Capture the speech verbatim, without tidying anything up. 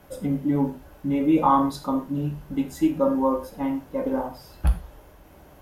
Include Navy Arms Company, Dixie Gun Works, and Cabela's.